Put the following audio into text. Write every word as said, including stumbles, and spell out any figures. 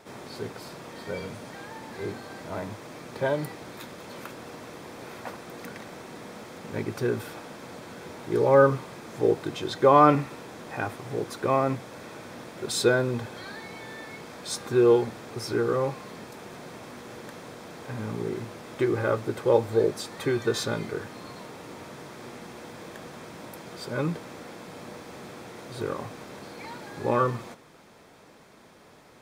six, seven, eight, nine, ten. Negative. The alarm voltage is gone. Half a volt's gone. The send, still zero. And we do have the twelve volts to the sender. Send, zero. Alarm,